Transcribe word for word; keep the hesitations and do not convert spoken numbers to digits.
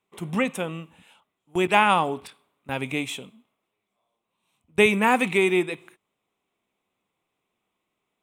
to Britain without navigation. They navigated